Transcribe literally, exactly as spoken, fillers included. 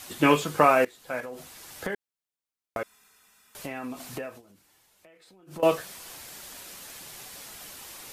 It's no surprise, titled by M. Devlin. Excellent book.